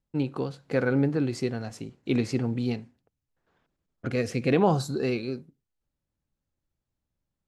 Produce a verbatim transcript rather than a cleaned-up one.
únicos que realmente lo hicieron así y lo hicieron bien. Porque si queremos, eh,